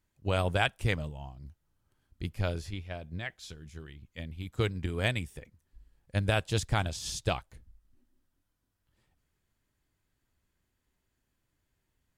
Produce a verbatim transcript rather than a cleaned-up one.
Well, that came along because he had neck surgery and he couldn't do anything. And that just kind of stuck.